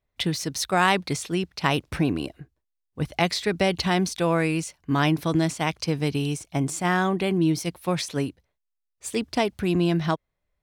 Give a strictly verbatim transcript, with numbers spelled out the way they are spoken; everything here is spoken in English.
to subscribe to Sleep Tight Premium. With extra bedtime stories, mindfulness activities, and sound and music for sleep, Sleep Tight Premium helps